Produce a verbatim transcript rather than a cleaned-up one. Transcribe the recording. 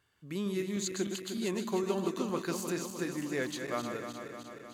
bin yedi yüz kırk iki yeni kovid on dokuz vakası tespit edildiği açıklandı.